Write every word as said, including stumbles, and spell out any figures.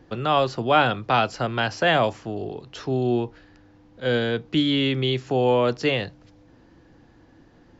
Not one but myself to uh, be me for them.